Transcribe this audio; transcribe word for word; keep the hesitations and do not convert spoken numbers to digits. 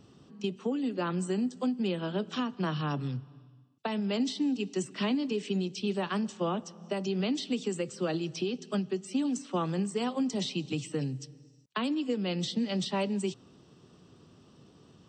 die polygam sind und mehrere Partner haben. Beim Menschen gibt es keine definitive Antwort, da die menschliche Sexualität und Beziehungsformen sehr unterschiedlich sind. Einige Menschen entscheiden sich